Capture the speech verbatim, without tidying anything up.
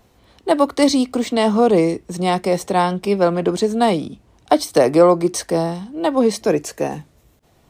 nebo kteří Krušné hory z nějaké stránky velmi dobře znají, ať z té geologické nebo historické.